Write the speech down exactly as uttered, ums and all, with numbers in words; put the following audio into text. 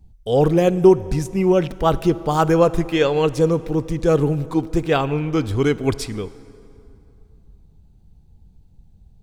অরল্যান্ডোর Disney world পার্কে পা দেওয়া থেকে আমার যেন প্রতিটা রোমকূপ থেকে আনন্দ ঝরে পড়ছিল।